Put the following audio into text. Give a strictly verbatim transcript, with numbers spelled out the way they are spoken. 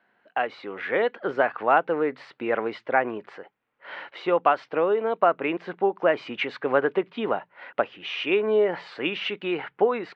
А сюжет захватывает с первой страницы. Все построено по принципу классического детектива. Похищение, сыщики, поиск